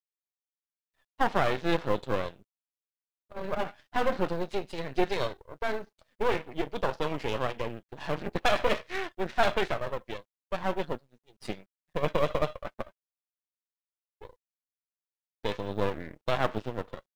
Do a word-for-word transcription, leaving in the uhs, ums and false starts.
泰弗莱是河豚，呃，它跟河豚是近近很接近的，但是如果也不懂生物学的话，应该是不太会不太会想到那边，但它跟河豚是近亲。对，什么时候鱼？但它不是河豚。